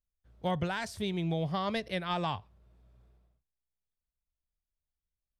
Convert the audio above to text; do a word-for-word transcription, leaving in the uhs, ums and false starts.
or blaspheming Muhammad and Allah.